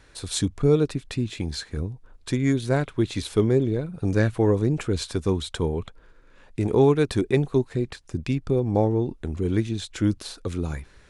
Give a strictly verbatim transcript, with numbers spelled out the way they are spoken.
It's a superlative teaching skill to use that which is familiar and therefore of interest to those taught, in order to inculcate the deeper moral and religious truths of life.